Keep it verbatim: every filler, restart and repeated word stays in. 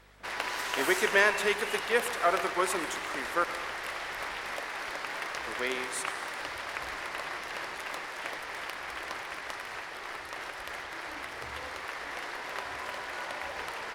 A wicked man taketh the gift out of the bosom to pervert the ways.